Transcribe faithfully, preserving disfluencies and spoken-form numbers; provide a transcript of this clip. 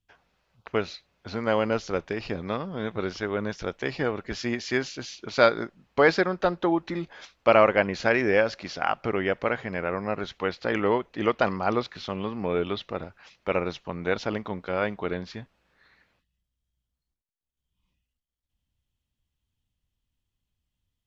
Pues es una buena estrategia, ¿no? Me parece buena estrategia, porque sí, sí es, es- o sea, puede ser un tanto útil para organizar ideas quizá, pero ya para generar una respuesta y luego, y lo tan malos que son los modelos para, para responder, salen con cada incoherencia.